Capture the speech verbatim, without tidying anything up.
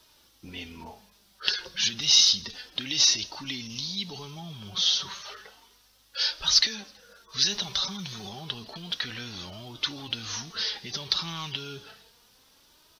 mes mots. Je décide de laisser couler librement mon souffle. Parce que vous êtes en train de vous rendre compte que le vent autour de vous est en train de